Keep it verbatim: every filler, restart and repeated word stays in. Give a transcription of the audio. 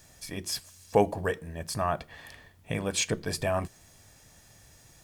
It's folk written. It's not, hey, let's strip this down